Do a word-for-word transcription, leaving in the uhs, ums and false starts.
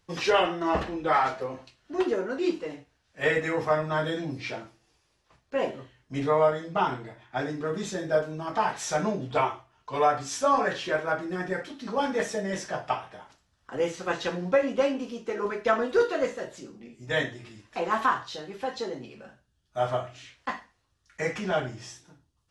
Buongiorno appuntato. Buongiorno, dite. Eh, devo fare una denuncia. Prego. Mi trovavo in banca, all'improvviso è entrata una pazza nuda con la pistola e ci ha rapinati a tutti quanti e se ne è scappata. Adesso facciamo un bel identikit e lo mettiamo in tutte le stazioni. Identikit? È la faccia, che faccia teneva? La faccia. Ah. E chi l'ha vista?